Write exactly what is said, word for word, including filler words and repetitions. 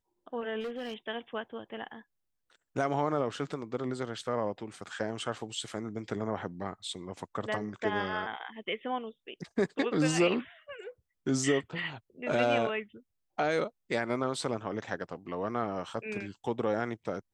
ولا الليزر هيشتغل في وقت وقت لأ؟ لا، ما هو انا لو شلت النضاره الليزر هيشتغل على طول، فتخيل مش عارف ابص في عين البنت اللي انا بحبها اصلا لو فكرت ده اعمل انت كده. هتقسمها نصين. تبص لها ايه؟ بالظبط. بالظبط. دي الدنيا آه بايظة. ايوه، يعني انا مثلا هقول لك حاجه، طب لو انا خدت امم القدره يعني بتاعت